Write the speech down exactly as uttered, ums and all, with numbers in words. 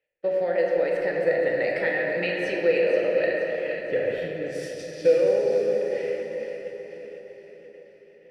before his voice comes in, and it kind of makes you wait a little bit. Yeah, he is so